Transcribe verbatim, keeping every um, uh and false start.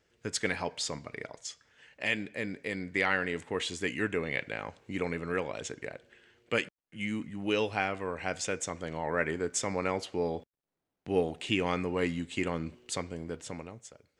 that's going to help somebody else. And, and, and the irony, of course, is that you're doing it now. You don't even realize it yet. But you, you will have or have said something already that someone else will will key on the way you keyed on something that someone else said.